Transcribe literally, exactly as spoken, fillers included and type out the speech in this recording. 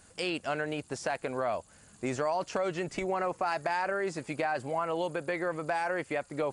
eight underneath the second row. These are all Trojan T one oh five batteries. If you guys want a little bit bigger of a battery, if you have to go